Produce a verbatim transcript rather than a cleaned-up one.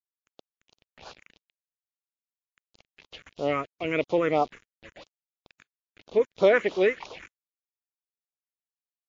Alright, I'm going to pull him up. Hooked perfectly.